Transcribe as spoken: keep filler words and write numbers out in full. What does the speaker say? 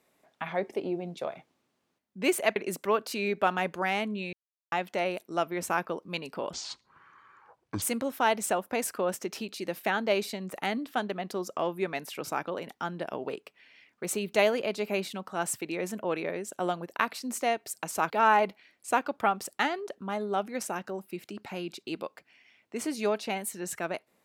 I hope that you enjoy. This episode is brought to you by my brand new five-day Love Your Cycle mini course. A simplified self-paced course to teach you the foundations and fundamentals of your menstrual cycle in under a week. Receive daily educational class videos and audios, along with action steps, a cycle guide, cycle prompts, and my Love Your Cycle fifty-page ebook. This is your chance to discover